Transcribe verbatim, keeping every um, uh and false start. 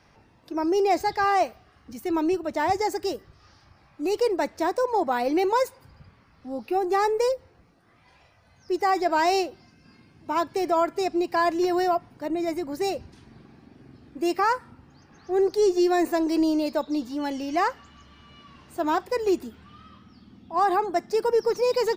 कि मम्मी ने ऐसा कहा है जिससे मम्मी को बचाया जा सके, लेकिन बच्चा तो मोबाइल में मस्त, वो क्यों ध्यान दे। पिता जब आए भागते दौड़ते अपनी कार लिए हुए घर में जैसे घुसे, देखा उनकी जीवन संगिनी ने तो अपनी जीवन लीला समाप्त कर ली थी, और हम बच्चे को भी कुछ नहीं कह सकते।